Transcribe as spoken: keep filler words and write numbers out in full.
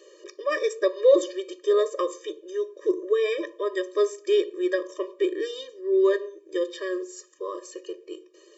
What is the most ridiculous outfit you could wear on your first date without completely ruin your chance for a second date?